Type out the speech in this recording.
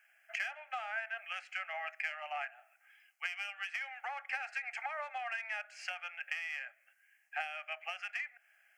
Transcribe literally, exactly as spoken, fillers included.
Channel nine in Lister, North Carolina. We will resume broadcasting tomorrow morning at seven a.m. Have a pleasant evening.